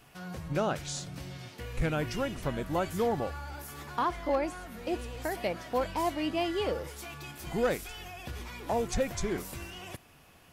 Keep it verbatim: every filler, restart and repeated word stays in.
Nice. Can I drink from it like normal? Of course, it's perfect for everyday use. Great. I'll take two.